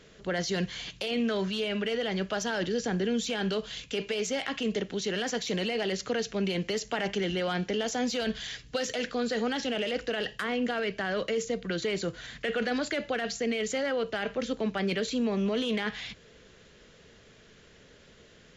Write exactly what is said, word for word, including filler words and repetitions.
corporación en noviembre del año pasado. Ellos están denunciando que pese a que interpusieron las acciones legales correspondientes para que les levanten la sanción, pues el Consejo Nacional Electoral ha engavetado este proceso. Recordemos que por abstenerse de votar por su compañero Simón Molina,